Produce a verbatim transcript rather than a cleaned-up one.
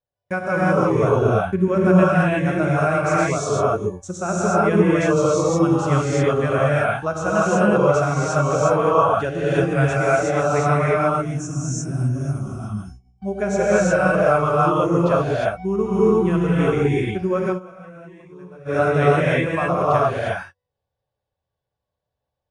Kata beliau, kedua tangannya di atas meraih sesuatu. Sesaat kemudian dua sosok manusia berubah merah, laksana dua pisang-pisang ke bawah, jatuh dengan keras ke mereka. Muka setan dan pertama lalu pecah-pecah, bulu-bulunya berdiri, kedua kaki lantai kepala pecah-pecah.